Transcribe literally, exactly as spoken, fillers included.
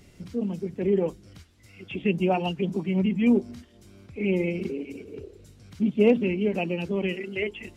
insomma in questo periodo ci sentivamo anche un pochino di più, e mi chiese, io da allenatore del Lecce